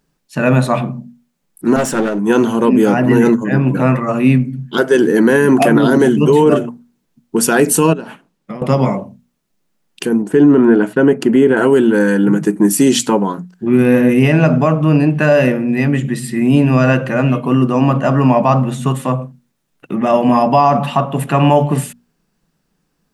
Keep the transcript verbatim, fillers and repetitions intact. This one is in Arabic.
سلام يا صاحبي. مثلا يا نهار فيلم ابيض، انا يا عادل نهار إمام ابيض. كان رهيب. عادل امام كان عامله عامل دور، بالصدفة. وسعيد صالح. اه طبعا. كان فيلم من الافلام الكبيره قوي اللي اللي ما تتنسيش طبعا. ويبين لك برضو إن أنت إن هي مش بالسنين ولا الكلام ده كله، ده هما اتقابلوا مع بعض بالصدفة. بقوا مع بعض، حطوا في كام موقف